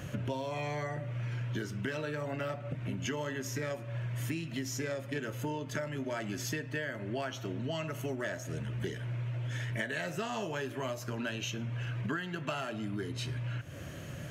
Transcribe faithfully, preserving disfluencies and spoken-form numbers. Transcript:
bar. Just belly on up, enjoy yourself, feed yourself, get a full tummy while you sit there and watch the wonderful wrestling event. And as always, Roscoe Nation, bring the bayou with you.